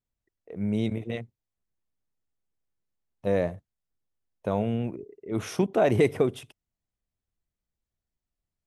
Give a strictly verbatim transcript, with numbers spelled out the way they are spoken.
Me, me vem. É. Então, eu chutaria que é o TikTok.